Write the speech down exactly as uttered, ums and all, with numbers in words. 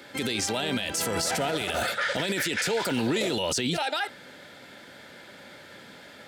Look at these lamb-ats for Australia Day. I mean, if you're talking real Aussie... G'day, mate.